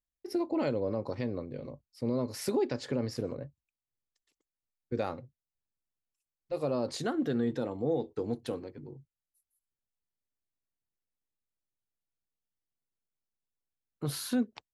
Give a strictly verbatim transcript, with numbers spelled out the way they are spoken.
いつが来ないのがなんか変なんだよな。そのなんかすごい立ちくらみするのね。普段。だから、血なんて抜いたらもうって思っちゃうんだけど、すっ